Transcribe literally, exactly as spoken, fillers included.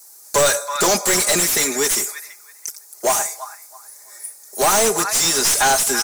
but don't bring anything with you. Why? Why would Jesus ask his